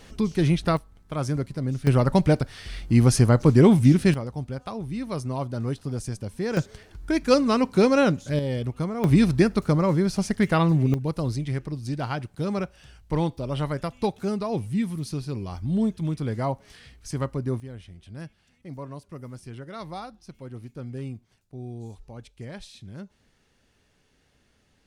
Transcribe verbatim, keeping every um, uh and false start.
tudo que a gente está trazendo aqui também no Feijoada Completa. E você vai poder ouvir o Feijoada Completa ao vivo às nove da noite, toda sexta-feira, clicando lá no câmera, é, no câmera ao vivo, dentro do câmera ao vivo, é só você clicar lá no, no botãozinho de reproduzir da Rádio Câmara, pronto, ela já vai estar tocando ao vivo no seu celular. Muito, muito legal, você vai poder ouvir a gente, né? Embora o nosso programa seja gravado, você pode ouvir também por podcast, né?